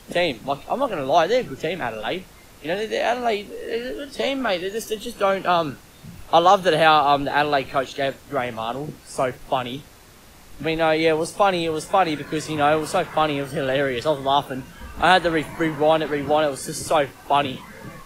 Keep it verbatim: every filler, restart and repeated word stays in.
team. Like, I'm not going to lie, they're a good team, Adelaide. You know, they're Adelaide, they're a good team, mate. They just, they just don't, um... I love that how, um, the Adelaide coach gave Graham Arnold. So funny. I mean, uh, yeah, it was funny, it was funny because, you know, it was so funny, it was hilarious. I was laughing. I had to re rewind it, rewind it, it was just so funny.